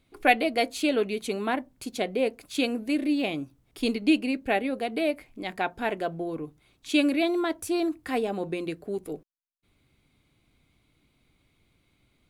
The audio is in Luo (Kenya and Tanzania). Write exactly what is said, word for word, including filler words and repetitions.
pradek gachiel odiechieng' mar tich adek chieng' dhi rieny kind digri prariyo gadek nyaka apar gaboro. Chieng' rieny matin ka yamo bende kutho.